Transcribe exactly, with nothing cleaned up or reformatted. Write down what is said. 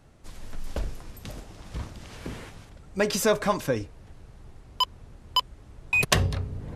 Make yourself comfy.